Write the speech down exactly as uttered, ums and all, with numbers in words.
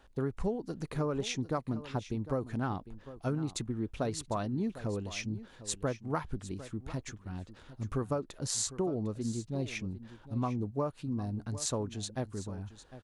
The report that the coalition government had been broken up, only to be replaced by a new coalition, spread rapidly through Petrograd and provoked a storm of indignation among the working men and soldiers everywhere.